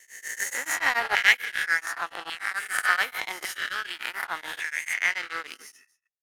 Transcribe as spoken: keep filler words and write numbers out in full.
I have a life insurance company on site and disability income insurance and annuities.